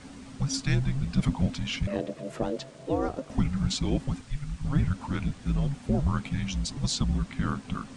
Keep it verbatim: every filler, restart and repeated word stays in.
Withstanding the difficulties she had to confront, Laura acquitted herself with even greater credit than on former occasions of a similar character.